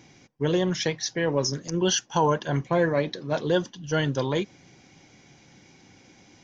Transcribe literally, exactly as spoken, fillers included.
William Shakespeare was an English poet and playwright that lived during the late